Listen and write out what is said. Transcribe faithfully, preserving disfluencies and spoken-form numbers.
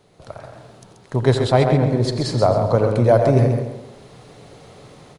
क्योंकि सोसाइटी में फिर इसकी सजा मुकर्रर की जाती है।